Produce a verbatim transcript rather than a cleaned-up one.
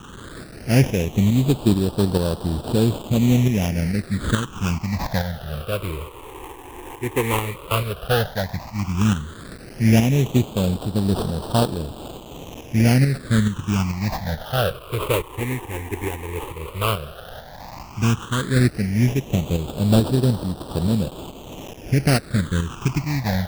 Okay, the music video for Loyalty shows Tony and Rihanna making sharp turns in a stolen B M W. With the line on your pulse like it's E D M, Rihanna is referring to the listener's heart rate. Rihanna is turning to be on the listener's heart, just like Tony turned to be on the listener's mind. Those heart rates and music tempos are measured in beats per minute. Hip-hop tempos typically range